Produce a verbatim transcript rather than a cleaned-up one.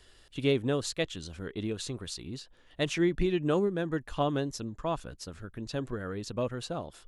She gave no sketches of her idiosyncrasies, and she repeated no remembered comments and profits of her contemporaries about herself.